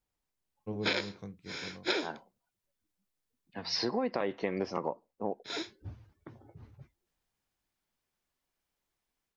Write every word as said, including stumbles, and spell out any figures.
プログラム関係かな。なるほど。すごい体験です。なんか、